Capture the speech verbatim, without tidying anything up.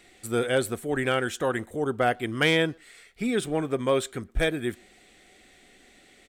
the, as the 49ers starting quarterback. And, man, he is one of the most competitive